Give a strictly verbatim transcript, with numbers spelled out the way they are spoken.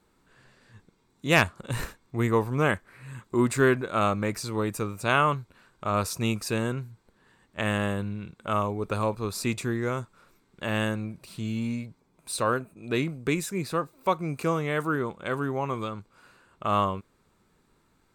yeah, we go from there. Uhtred uh, makes his way to the town, uh, sneaks in, and uh, with the help of Cetreria, and he start. They basically start fucking killing every every one of them. Um,